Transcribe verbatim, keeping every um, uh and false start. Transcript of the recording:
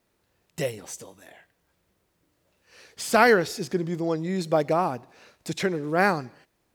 Daniel's still there. Cyrus is going to be the one used by God to turn it around.